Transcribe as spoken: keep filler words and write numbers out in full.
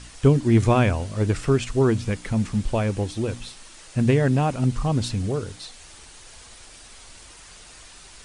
"Don't revile" are the first words that come from Pliable's lips, and they are not unpromising words.